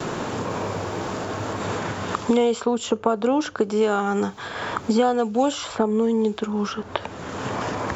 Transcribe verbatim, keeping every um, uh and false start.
У меня есть лучшая подружка Диана. Диана больше со мной не дружит.